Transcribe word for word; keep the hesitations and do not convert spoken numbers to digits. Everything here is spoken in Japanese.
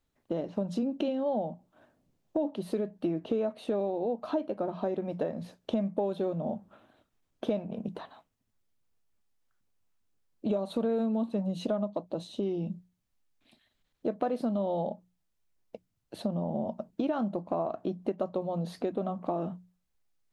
で、その人権を放棄するっていう契約書を書いてから入るみたいです。憲法上の権利みたいな。いや、それも全然知らなかったし、やっぱりその、その、イランとか行ってたと思うんですけど、なんか、